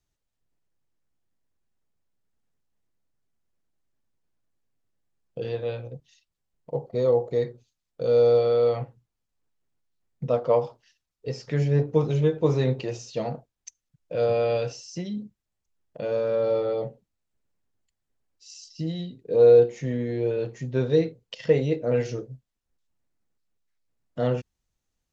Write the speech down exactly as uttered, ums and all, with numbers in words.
Et- ok, ok. Euh, d'accord. Est-ce que je vais poser, je vais poser une question. Euh, si euh, si euh, tu, euh, tu devais créer un jeu, un